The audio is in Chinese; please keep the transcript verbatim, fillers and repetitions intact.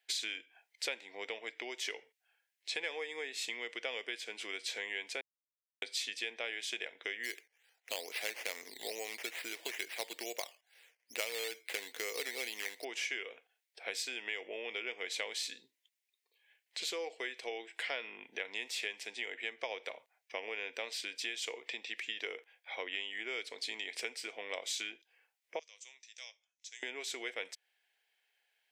是暂停活动会多久？前两位因为行为不当而被惩处的成员暂停的期间大约是两个月，那我猜想嗡嗡这次或许差不多吧。然而整个二零二零年过去了，还是没有嗡嗡的任何消息。这时候回头看两年前曾经有一篇报道，访问了当时接手 T T P 的好言娱乐总经理陈子宏老师。报道中提到，成员若是违反